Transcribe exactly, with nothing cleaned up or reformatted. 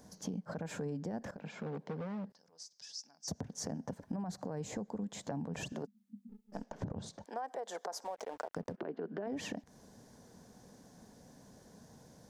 хорошо едят, хорошо выпивают. Рост шестнадцать процентов. Но Москва еще круче, там больше двадцать процентов роста. Но опять же посмотрим, как это пойдет дальше.